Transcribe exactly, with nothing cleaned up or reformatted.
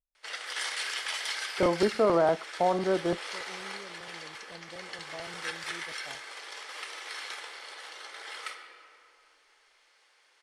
The Vicar-Rack pondered this for only a moment and then abandoned the task.